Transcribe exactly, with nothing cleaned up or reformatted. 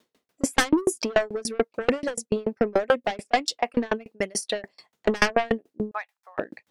The Simons deal was reported as being promoted by French Economic Minister Antoine Montborg.